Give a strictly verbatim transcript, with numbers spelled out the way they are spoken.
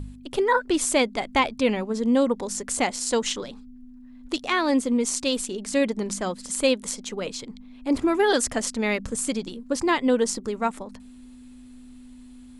It cannot be said that that dinner was a notable success socially. The Allens and Miss Stacy exerted themselves to save the situation, and Marilla's customary placidity was not noticeably ruffled.